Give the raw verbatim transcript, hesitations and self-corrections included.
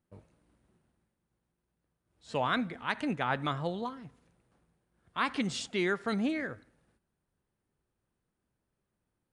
So I'm, I can guide my whole life. I can steer from here.